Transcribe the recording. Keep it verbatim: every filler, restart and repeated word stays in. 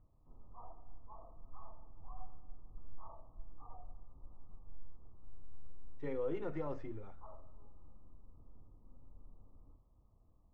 Che, ¿Godín o Thiago Silva?